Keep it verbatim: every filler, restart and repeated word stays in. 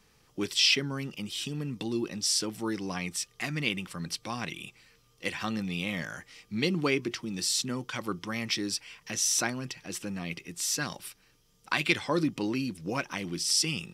With shimmering inhuman blue and silvery lights emanating from its body, it hung in the air, midway between the snow-covered branches, as silent as the night itself. I could hardly believe what I was seeing.